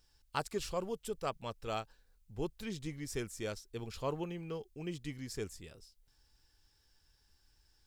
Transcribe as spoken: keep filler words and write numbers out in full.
আজকের সর্বোচ্চ তাপমাত্রা বত্রিশ ডিগ্রি সেলসিয়াস এবং সর্বনিম্ন উনিশ ডিগ্রি সেলসিয়াস